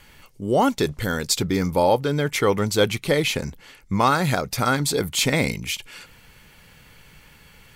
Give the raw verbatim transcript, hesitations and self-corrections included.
wanted parents to be involved in their children's education. My, how times have changed.